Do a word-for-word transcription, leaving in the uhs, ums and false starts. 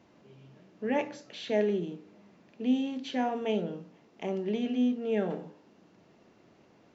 Rex Shelley Lee Chiaw Meng and Lily Neo